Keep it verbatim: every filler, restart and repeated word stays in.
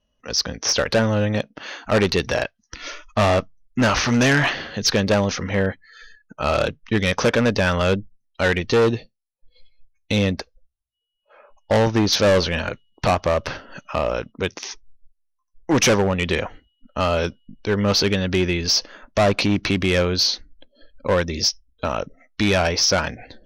It's going to start downloading it. I already did that. Uh, now from there, it's going to download from here. Uh, you're going to click on the download. I already did. And all of these files are going to pop up uh, with whichever one you do. Uh, they're mostly going to be these BIKEY P B Os or these uh, B I sign